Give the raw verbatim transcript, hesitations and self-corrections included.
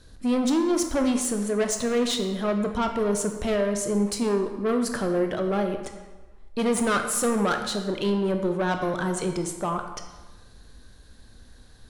The ingenious police of the Restoration held the populace of Paris in too rose-colored a light. It is not so much of an amiable rabble as it is thought.